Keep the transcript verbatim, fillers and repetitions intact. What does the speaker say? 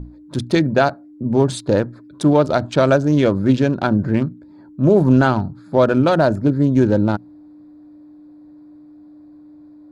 to take that bold step towards actualizing your vision and dream, move now, for the Lord has given you the land.